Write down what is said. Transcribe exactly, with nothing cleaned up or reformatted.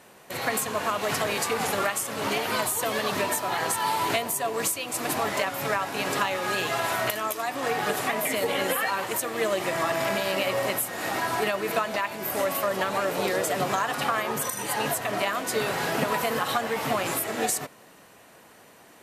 Princeton will probably tell you too, because the rest of the league has so many good swimmers, and so we're seeing so much more depth throughout the entire league. And our rivalry with Princeton is uh, it's a really good one. I mean, it, it's you know we've gone back and forth for a number of years, and a lot of times these meets come down to you know within a hundred points.